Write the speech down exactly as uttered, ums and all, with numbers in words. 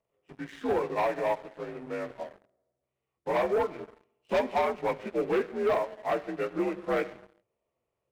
to be sure that I get off the train in Mannheim. But I warn you, sometimes when people wake me up, I can get really cranky.